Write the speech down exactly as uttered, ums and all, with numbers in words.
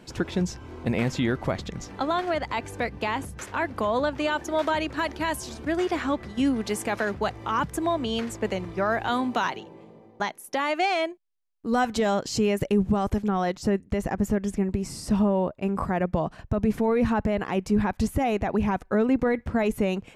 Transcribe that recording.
restrictions, and answer your questions. Along with expert guests, our goal of the Optimal Body podcast is really to help you discover what optimal means within your own body. Let's dive in. Love Jill. She is a wealth of knowledge. So this episode is going to be so incredible. But before we hop in, I do have to say that we have early bird pricing